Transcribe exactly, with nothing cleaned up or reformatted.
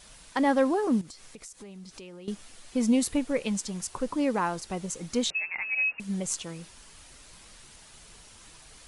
Another wound! Exclaimed Daly, his newspaper instincts quickly aroused by this addition of mystery.